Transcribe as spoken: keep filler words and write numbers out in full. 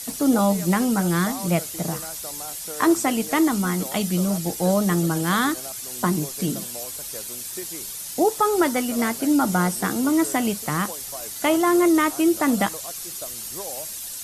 tunog ng mga letra. Ang salita naman ay binubuo ng mga pansi. Upang madali natin mabasa ang mga salita, kailangan natin tanda